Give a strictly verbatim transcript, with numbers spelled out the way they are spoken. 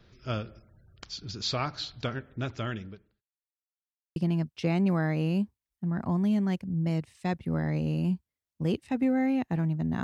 uh, is it socks? Darn, not darning, but. Beginning of January, and we're only in like mid-February, late February. I don't even know.